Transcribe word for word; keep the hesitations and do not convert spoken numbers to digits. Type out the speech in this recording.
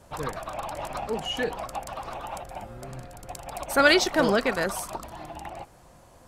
There. Oh shit. Somebody should come oh. look at this.